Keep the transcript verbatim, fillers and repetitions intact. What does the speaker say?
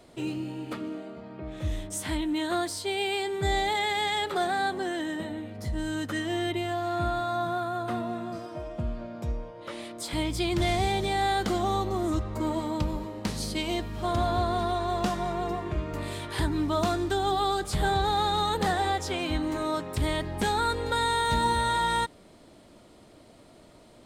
살며시 내 맘을 두드려 잘 지내냐고 묻고 싶어. 한 번도 전하지 못했던 말